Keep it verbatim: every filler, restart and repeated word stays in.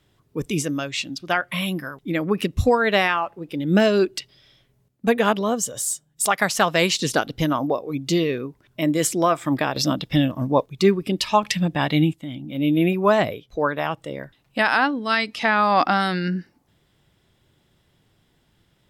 with these emotions, with our anger. You know, we could pour it out, we can emote, but God loves us. It's like our salvation does not depend on what we do, and this love from God is not dependent on what we do. We can talk to him about anything and in any way, pour it out there. Yeah, I like how um,